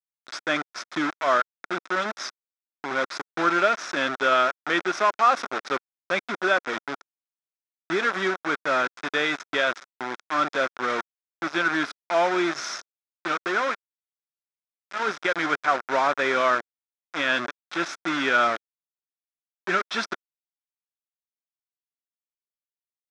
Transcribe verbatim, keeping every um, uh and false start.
Thanks to our patrons who have supported us and uh, made this all possible. So thank you for that, patrons. The interview with uh, today's guest who was on death row, those interviews always, you know, they always, they always get me with how raw they are, and just the, uh, you know, just the